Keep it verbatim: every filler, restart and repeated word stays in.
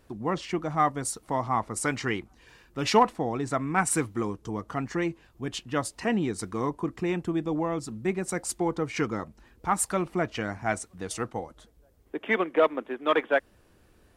the worst sugar harvest for half a century. The shortfall is a massive blow to a country which just ten years ago could claim to be the world's biggest exporter of sugar. Pascal Fletcher has this report. The Cuban government is not exactly